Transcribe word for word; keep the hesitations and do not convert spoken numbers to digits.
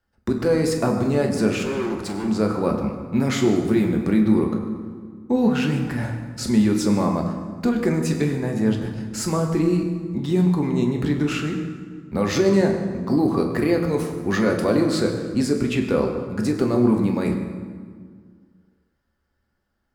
Пытаясь обнять за шею локтевым захватом. Нашел время, придурок. «Ох, Женька», — смеется мама, — «только на тебя и надежда. Смотри, Генку мне не придуши». Но Женя, глухо крякнув, уже отвалился и запричитал где-то на уровне моих